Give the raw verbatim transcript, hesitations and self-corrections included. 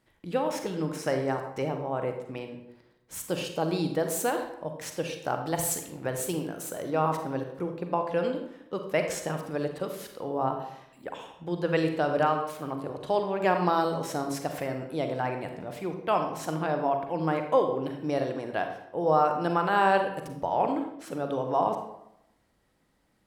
Jag skulle nog säga att det har varit min största lidelse och största blessing, välsignelse. Jag har haft en väldigt brokig bakgrund, uppväxt, jag har haft det väldigt tufft och ja, bodde väl lite överallt från att jag var tolv år gammal och sen skaffade jag en egen lägenhet när jag var fjorton. Sen har jag varit on my own mer eller mindre. Och när man är ett barn, som jag då var,